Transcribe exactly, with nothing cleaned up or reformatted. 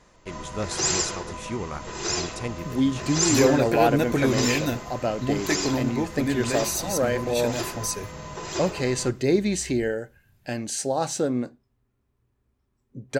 It was thus that Miss Altifiorla had intended that we do learn a lot of information about Davy, and you think to yourself, all right, well, okay, so Davy's here, and Slauson